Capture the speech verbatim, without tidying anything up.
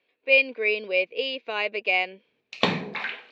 Bin green with e five again.